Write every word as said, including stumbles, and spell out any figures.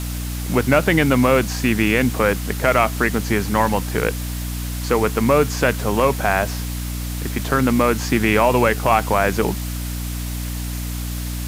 With nothing in the mode's C V input, the cutoff frequency is normal to it. So with the mode set to low pass, if you turn the mode C V all the way clockwise, it will